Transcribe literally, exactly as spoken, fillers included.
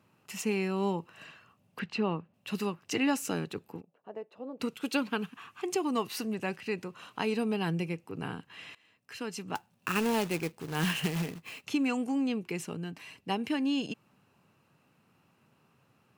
드세요. 그쵸? 저도 찔렸어요, 조금. 아, 네, 저는 도전 한 적은 없습니다. 그래도, 아, 이러면 안 되겠구나. 그러지 마, 않아야 되겠구나. 김용국님께서는 남편이